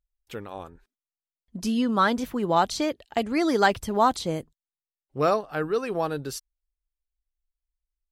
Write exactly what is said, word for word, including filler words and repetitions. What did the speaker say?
Turn on. Do you mind if we watch it? I'd really like to watch it. Well, I really wanted to...